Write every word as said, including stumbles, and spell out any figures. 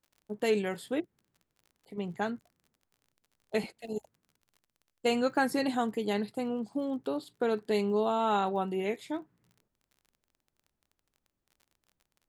Taylor Swift, que me encanta. Este, tengo canciones, aunque ya no estén juntos, pero tengo a One Direction.